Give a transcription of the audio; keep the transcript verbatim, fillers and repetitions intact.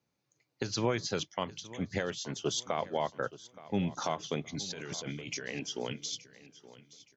His voice has prompted comparisons with Scott Walker, whom Coughlan considers a major influence.